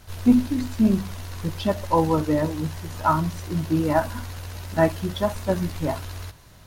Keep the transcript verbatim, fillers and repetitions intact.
Did you see the chap over there with his arms in the air, like he just doesn't care?